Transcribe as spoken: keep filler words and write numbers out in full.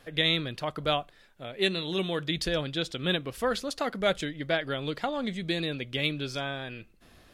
game and talk about uh, it in a little more detail in just a minute. But first, let's talk about your, your background. Luke, how long have you been in the game design